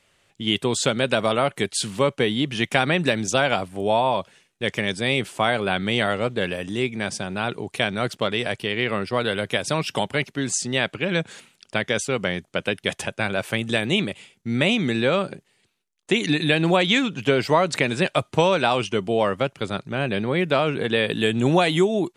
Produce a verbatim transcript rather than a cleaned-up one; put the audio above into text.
il est au sommet de la valeur que tu vas payer. Puis j'ai quand même de la misère à voir le Canadien faire la meilleure offre de la Ligue nationale au Canucks pour aller acquérir un joueur de location. Je comprends qu'il peut le signer après, là. Tant qu'à ça, ben peut-être que tu attends la fin de l'année, mais même là, tu sais, le, le noyau de joueurs du Canadien n'a pas l'âge de Bo Horvat présentement. Le noyau, d'âge, le, le noyau